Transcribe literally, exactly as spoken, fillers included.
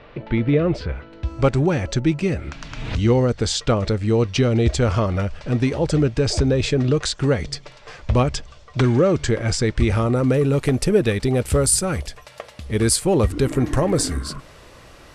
be the answer. But where to begin? You're at the start of your journey to HANA and the ultimate destination looks great. But the road to S A P HANA may look intimidating at first sight. It is full of different promises.